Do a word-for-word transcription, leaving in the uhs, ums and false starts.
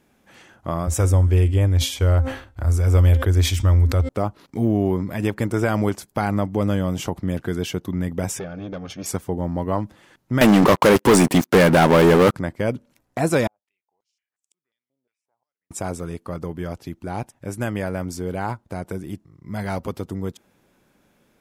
a szezon végén, és ez, ez a mérkőzés is megmutatta. Ú, egyébként az elmúlt pár napból nagyon sok mérkőzésről tudnék beszélni, de most visszafogom magam. Menjünk akkor egy pozitív példával jövök neked. Ez a játék százalékkal dobja a triplát. Ez nem jellemző rá, tehát ez itt megállapodhatunk, hogy